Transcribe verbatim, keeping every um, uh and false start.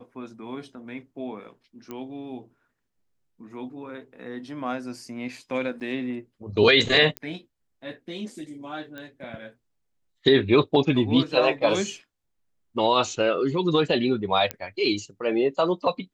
of Us dois também, pô, é um jogo, o jogo é, é demais, assim, a história dele O dois, né? tem, é tensa demais, né, cara? Você vê o ponto de Jogou vista, já né, o cara? dois? Nossa, o jogo dois é lindo demais, cara. Que isso? Pra mim, ele tá no top